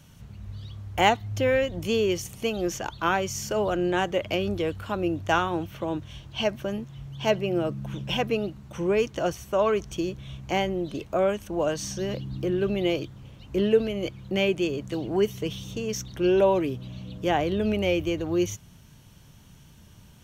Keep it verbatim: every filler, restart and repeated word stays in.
After these things, I saw another angel coming down from heaven, having a having great authority, and the earth was illuminate, illuminated with his glory. Yeah, illuminated with